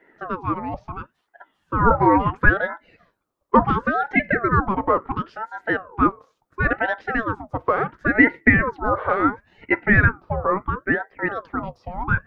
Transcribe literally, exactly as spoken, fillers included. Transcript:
So did you race it? So are you excited? Okay, so you talked a little bit about predictions. I said, um, so the prediction is a fact. So this Bears will have a Phantom Four Open back twenty twenty-two.